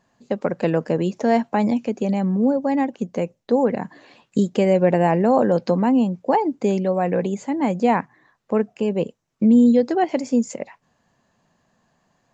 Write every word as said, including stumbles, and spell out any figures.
porque lo que he visto de España es que tiene muy buena arquitectura y que de verdad lo, lo toman en cuenta y lo valorizan allá. Porque ve, ni yo te voy a ser sincera.